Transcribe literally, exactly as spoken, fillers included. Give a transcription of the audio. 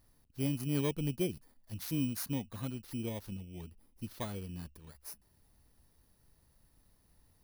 The engineer opened the gate, and seeing smoke a hundred feet off in the wood, he fired in that direction.